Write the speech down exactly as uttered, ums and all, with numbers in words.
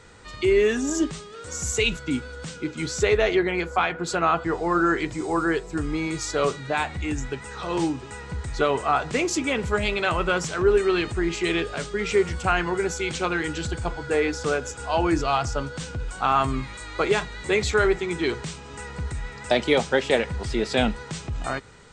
is safety. If you say that, you're gonna get five percent off your order if you order it through me. So that is the code. So uh, thanks again for hanging out with us. I really, really appreciate it. I appreciate your time. We're gonna see each other in just a couple days, so that's always awesome. Um, but yeah, thanks for everything you do. Thank you, appreciate it. We'll see you soon. All right.